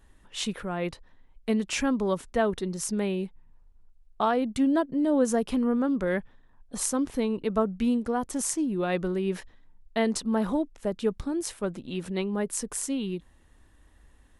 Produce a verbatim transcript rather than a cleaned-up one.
she cried, in a tremble of doubt and dismay. "I do not know as I can remember. Something about being glad to see you, I believe, and my hope that your plans for the evening might succeed."